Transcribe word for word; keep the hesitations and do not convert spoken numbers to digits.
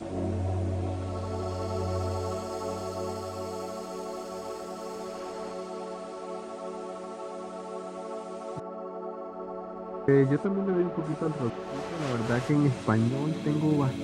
Eh, yo también le doy un poquito al rock. La verdad que en español tengo bastante